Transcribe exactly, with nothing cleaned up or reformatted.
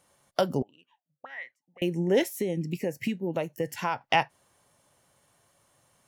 ugly. But they listened because people like the top